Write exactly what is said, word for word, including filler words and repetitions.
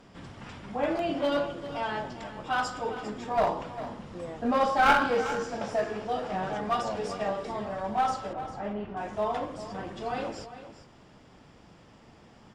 When we look at postural control, yeah. the most obvious systems that we look at are musculoskeletal and neuromuscular. I need my bones, my joints,